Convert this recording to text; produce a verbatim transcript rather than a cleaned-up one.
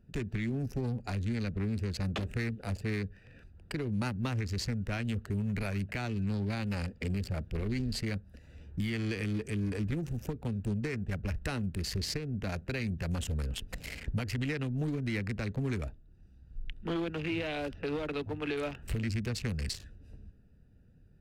Este triunfo allí en la provincia de Santa Fe, hace creo más, más de sesenta años que un radical no gana en esa provincia, y el, el, el, el triunfo fue contundente, aplastante, sesenta a treinta más o menos. Maximiliano, muy buen día, ¿qué tal? ¿Cómo le va? Muy buenos días, Eduardo, ¿cómo le va? Felicitaciones.